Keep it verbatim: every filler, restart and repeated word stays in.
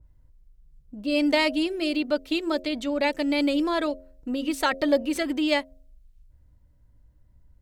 गेंदै गी मेरी बक्खी मते जोरै कन्नै नेईं मारो। मिगी सट्ट लग्गी सकदी ऐ।